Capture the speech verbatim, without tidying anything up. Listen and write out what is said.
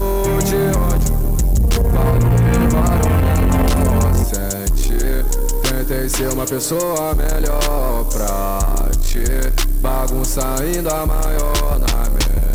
de ódio, barulho barulho inocente. Tentei ser uma pessoa melhor pra ti, bagunça ainda maior na